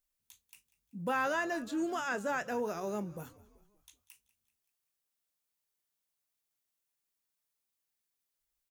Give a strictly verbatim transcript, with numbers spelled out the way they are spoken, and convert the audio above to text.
Ba ranar Juma'a za a ɗaura auren ba.